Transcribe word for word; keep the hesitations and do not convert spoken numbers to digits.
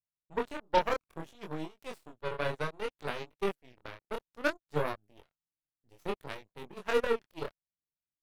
मुझे बहुत खुशी हुई कि सुपरवाइजर ने क्लाइंट के फीडबैक पर तुरंत जवाब दिया, जिसे क्लाइंट ने भी हाईलाइट किया।